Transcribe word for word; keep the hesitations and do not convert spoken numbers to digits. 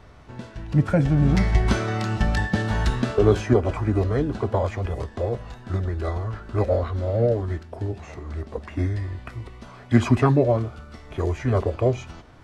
Maîtresse de maison. Elle assure dans tous les domaines, la préparation des repas, le ménage, le rangement, les courses, les papiers et tout. Et le soutien moral, qui a aussi une importance